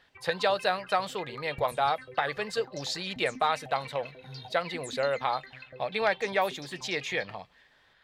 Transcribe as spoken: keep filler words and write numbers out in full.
成交张张数里面，广达百分之五十一点八是当冲，将近五十二趴。好，另外更要求是借券哈。